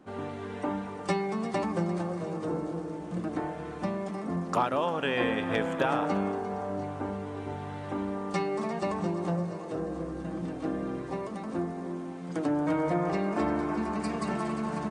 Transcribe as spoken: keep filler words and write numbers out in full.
قرار هفده